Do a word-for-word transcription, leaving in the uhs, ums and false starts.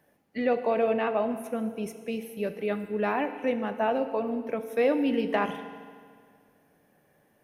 Lo coronaba un frontispicio triangular rematado con un trofeo militar.